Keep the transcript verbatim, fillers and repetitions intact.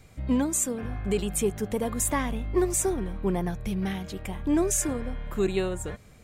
Non solo delizie tutte da gustare, non solo una notte magica, non solo curioso.